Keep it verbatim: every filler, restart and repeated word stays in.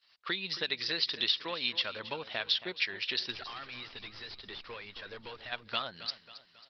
Creeds that exist to destroy each other both have scriptures, just as armies that exist to destroy each other both have guns.